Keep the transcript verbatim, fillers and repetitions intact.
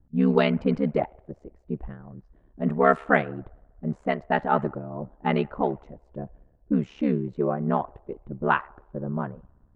You went into debt for sixty pounds, and were afraid, and sent that other girl, Annie Colchester, whose shoes you are not fit to black, for the money.